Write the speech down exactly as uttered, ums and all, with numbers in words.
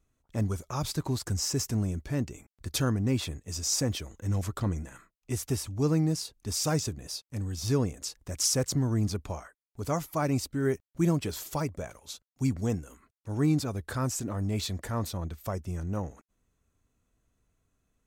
And with obstacles consistently impending, determination is essential in overcoming them. It's this willingness, decisiveness, and resilience that sets Marines apart. With our fighting spirit, we don't just fight battles, we win them. Marines are the constant our nation counts on to fight the unknown.